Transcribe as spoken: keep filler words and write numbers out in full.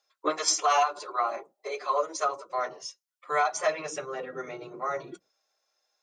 When the Slavs arrived, they called themselves the Varnes, perhaps having assimilated remaining Varni.